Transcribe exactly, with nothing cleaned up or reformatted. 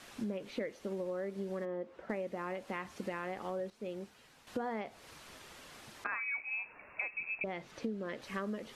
make sure it's the Lord. You want to pray about it, fast about it, all those things. But yes, too much. How much